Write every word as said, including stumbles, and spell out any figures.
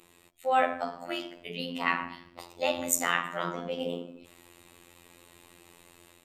For a quick recap, let me start from the beginning.